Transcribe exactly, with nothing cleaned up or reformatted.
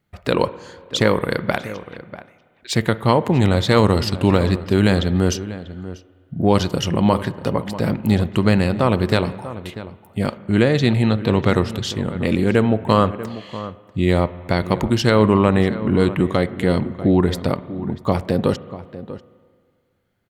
seurojen välillä. Sekä kaupungilla ja seuroissa tulee sitten yleensä myös vuositasolla maksettavaksi tämä niin sanottu Venäjän talvitelakortti. Ja yleisin hinnoitteluperuste siinä on neliöiden mukaan. Ja pääkaupunkiseudulla niin löytyy kaikkea kuudesta kahteentoista